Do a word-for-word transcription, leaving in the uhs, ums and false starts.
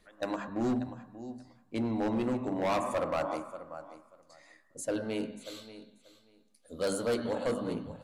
महबूब महबूब इन मोमिनों को मुआफ फरमा दे। असल में गज़वा उहद में